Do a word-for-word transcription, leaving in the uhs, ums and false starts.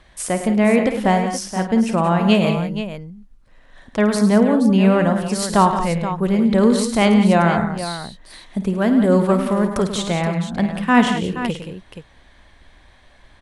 Secondary defense had been drawing in. There was no one near enough to stop him within those ten yards, and he went over for a touchdown and casually kicked.